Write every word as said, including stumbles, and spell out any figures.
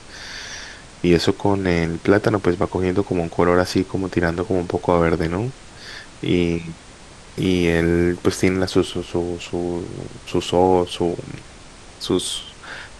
Y eso con el plátano pues va cogiendo como un color así como tirando como un poco a verde, ¿no? Y, y él pues tiene la, su, su, su, su, su, so- su- sus